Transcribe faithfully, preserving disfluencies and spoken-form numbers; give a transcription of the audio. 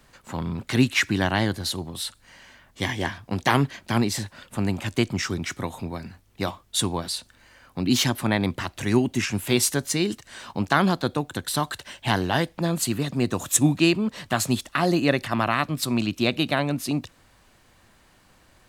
von Kriegsspielerei oder sowas. Ja, ja. Und dann, dann ist von den Kadettenschulen gesprochen worden. Ja, so war's. Und ich habe von einem patriotischen Fest erzählt. Und dann hat der Doktor gesagt, Herr Leutnant, Sie werden mir doch zugeben, dass nicht alle Ihre Kameraden zum Militär gegangen sind.